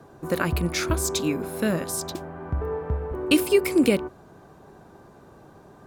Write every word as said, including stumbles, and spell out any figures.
that I can trust you first. If you can get